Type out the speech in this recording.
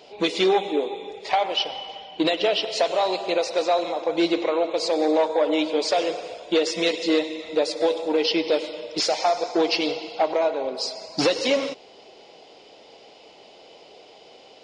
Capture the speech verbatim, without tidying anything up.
в Эфиопию, к Хабашам. И Наджаши собрал их и рассказал им о победе пророка, саллаллаху алейхи вассалям, и о смерти господ курайшитов. И сахабы очень обрадовались. Затем